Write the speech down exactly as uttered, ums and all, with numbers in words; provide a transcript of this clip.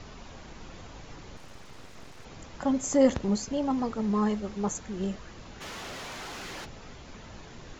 Концерт Муслима Магомаева в Москве.